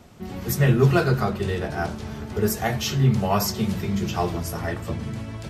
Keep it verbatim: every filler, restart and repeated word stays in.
This may look like a calculator app, but it's actually masking things your child wants to hide from you.